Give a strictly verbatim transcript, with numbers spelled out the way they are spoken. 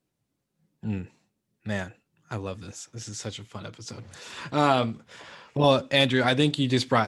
Mm, man, I love this. This is such a fun episode. Um, well, Andrew, I think you just brought